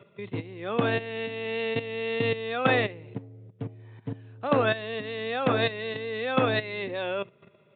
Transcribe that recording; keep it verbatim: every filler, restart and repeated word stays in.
away, away, away, away, away.